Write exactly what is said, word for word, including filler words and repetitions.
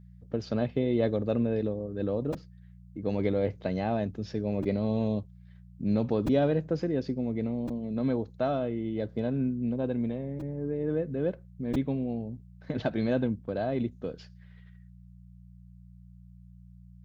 personajes y acordarme de, lo- de los otros, y como que los extrañaba, entonces como que no, no podía ver esta serie, así como que no, no me gustaba y al final no la terminé de, de- de ver, me vi como la primera temporada y listo eso.